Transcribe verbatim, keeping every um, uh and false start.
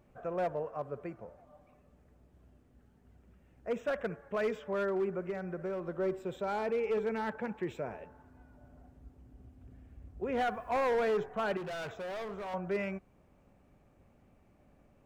at the level of the people. A second place where we begin to build the great society is in our countryside. We have always prided ourselves on being